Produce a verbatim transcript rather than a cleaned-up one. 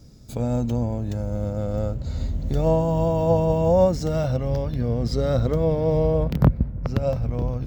فدایت یا زهرا یا زهرا زهرا